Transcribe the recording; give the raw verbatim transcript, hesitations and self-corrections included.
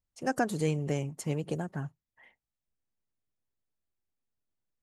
심각한 주제인데 재밌긴 하다.